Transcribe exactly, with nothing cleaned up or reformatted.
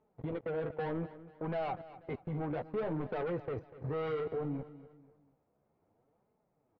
tiene que ver con una estimulación muchas veces de un